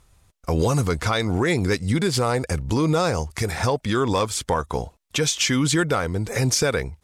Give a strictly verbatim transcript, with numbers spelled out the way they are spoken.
A one-of-a-kind ring that you design at Blue Nile can help your love sparkle. Just choose your diamond and setting.